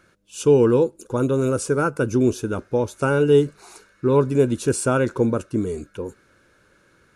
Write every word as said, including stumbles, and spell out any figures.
solo quando nella serata giunse da Po Stanley l'ordine di cessare il combattimento.